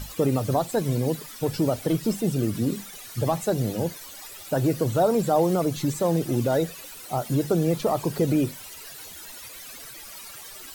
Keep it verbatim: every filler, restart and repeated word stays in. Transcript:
ktorý má dvadsať minút, počúva tritisíc ľudí, dvadsať minút, tak je to veľmi zaujímavý číselný údaj a je to niečo ako keby